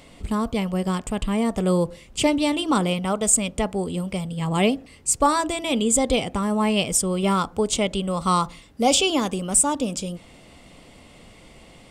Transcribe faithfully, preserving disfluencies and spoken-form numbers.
ဖလားပြိုင်ပွဲကထွက်ထားရသလိုချန်ပီယံလိမှာလည်းနောက်တစ်ဆင့်တက်ဖို့ရုန်းကန်နေရပါတယ်။စပါအသင်းနဲ့နီးစပ်တဲ့အတိုင်းဝိုင်းရဲ့အဆိုအရပိုချက်တီနိုဟာလက်ရှိရာသီမစတင်ချိန်